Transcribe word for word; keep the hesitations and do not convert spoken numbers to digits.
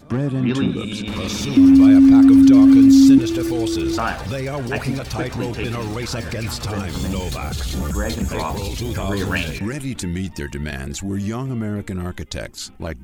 Bread and really tulips, pursued by a pack of dark and sinister forces. They are walking a tightrope in a race against time. Novak. Drag and drop. Rearrange. Ready to meet their demands were young American architects like